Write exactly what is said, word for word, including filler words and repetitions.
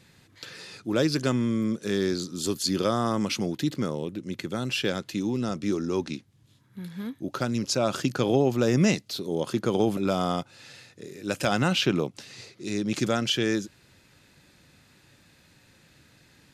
אולי זה גם, זאת זירה משמעותית מאוד, מכיוון שהטיעון הביולוגי, mm-hmm. הוא כאן נמצא הכי קרוב לאמת, או הכי קרוב לטענה שלו, מכיוון ש...